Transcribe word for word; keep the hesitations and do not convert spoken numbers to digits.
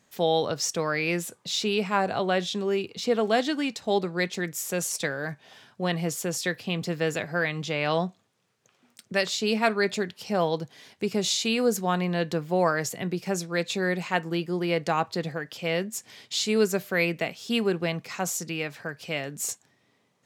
full of stories. She had allegedly, she had allegedly told Richard's sister when his sister came to visit her in jail that she had Richard killed because she was wanting a divorce, and because Richard had legally adopted her kids, she was afraid that he would win custody of her kids.